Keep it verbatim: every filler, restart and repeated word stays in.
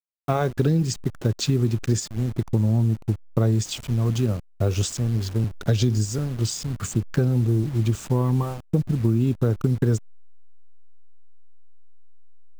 há grande expectativa de crescimento econômico para este final de ano. A Juscemes vem agilizando, simplificando e de forma a contribuir para que o empresário